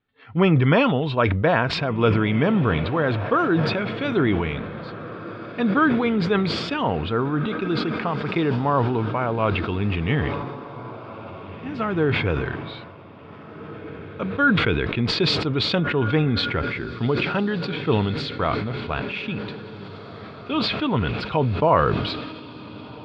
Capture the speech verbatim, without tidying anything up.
Winged mammals like bats have leathery membranes, whereas birds have feathery wings. And bird wings themselves are a ridiculously complicated marvel of biological engineering, as are their feathers. A bird feather consists of a central vein structure from which hundreds of filaments sprout in a flat sheet. Those filaments, called barbs,